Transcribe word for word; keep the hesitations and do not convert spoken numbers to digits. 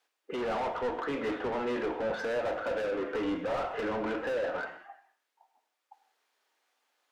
Il a entrepris des tournées de concerts à travers les Pays-Bas et l'Angleterre.